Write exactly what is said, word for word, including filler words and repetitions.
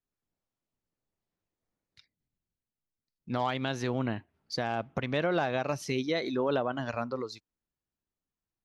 No hay más de una. O sea, primero la agarra ella y luego la van agarrando los.